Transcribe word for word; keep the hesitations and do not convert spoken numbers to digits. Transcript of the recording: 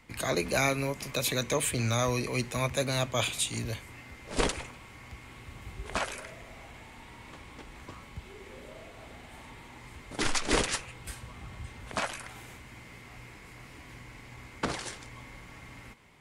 Ficar ligado, não vou tentar chegar até o final, ou então até ganhar a partida.